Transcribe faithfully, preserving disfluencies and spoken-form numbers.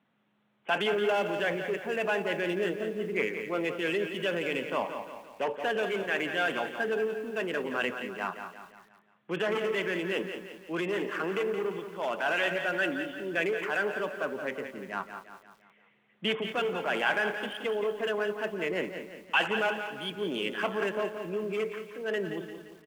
자비울라 무자히드 탈레반 대변인은 삼십일 일 공항에서 열린 기자회견에서 역사적인 날이자 역사적인 순간이라고 말했습니다. 무자히드 대변인은 우리는 강대국으로부터 나라를 해방한 이 순간이 자랑스럽다고 밝혔습니다. 미 국방부가 야간 투시경으로 촬영한 사진에는 마지막 미군이 카불에서 군용기에 탑승하는 모습,